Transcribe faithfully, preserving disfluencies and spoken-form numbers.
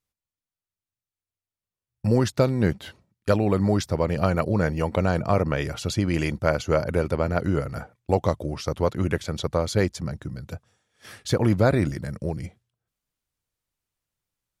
Muistan nyt, ja luulen muistavani aina unen, jonka näin armeijassa siviiliin pääsyä edeltävänä yönä, lokakuussa tuhatyhdeksänsataaseitsemänkymmentä. Se oli värillinen uni.